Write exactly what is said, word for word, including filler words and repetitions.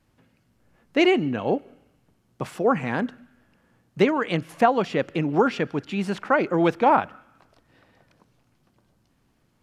They didn't know beforehand. They were in fellowship, in worship with Jesus Christ, or with God.